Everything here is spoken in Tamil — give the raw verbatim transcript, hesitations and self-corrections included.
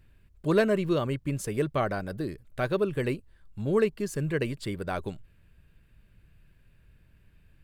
புலனறிவு அமைப்பின் செயல்பாடானது தகவல்களை மூளைக்கு சென்றடையச் செய்வதாகும்.